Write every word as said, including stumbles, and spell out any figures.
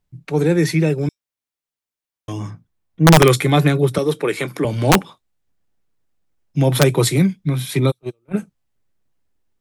Podría decir algún uno de los que más me han gustado es, por ejemplo, Mob, Mob Psycho cien, no sé si lo has oído hablar.